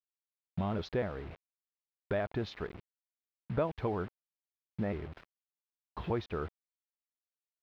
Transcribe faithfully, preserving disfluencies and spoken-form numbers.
monastery, baptistry, bell tower, nave, cloister.